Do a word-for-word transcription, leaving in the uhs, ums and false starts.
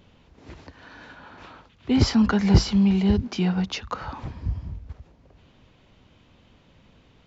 песенка для семи лет девочек